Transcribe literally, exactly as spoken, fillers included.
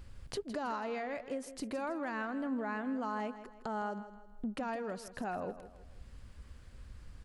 To gyre is to go round and round like a gyroscope.